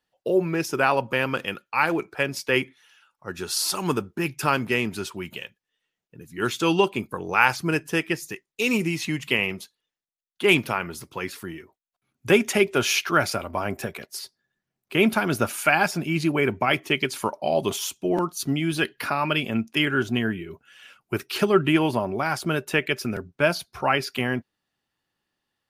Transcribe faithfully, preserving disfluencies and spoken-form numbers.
Ole Miss at Alabama, and Iowa at Penn State are just some of the big-time games this weekend. And if you're still looking for last-minute tickets to any of these huge games, Game Time is the place for you. They take the stress out of buying tickets. Game Time is the fast and easy way to buy tickets for all the sports, music, comedy, and theaters near you. With killer deals on last-minute tickets and their best price guarantee.